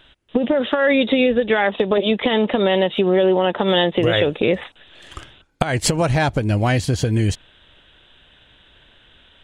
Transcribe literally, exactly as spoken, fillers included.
We prefer you to use the drive-thru, but you can come in if you really want to come in and see right. the showcase. All right, so what happened then? Why is this a news?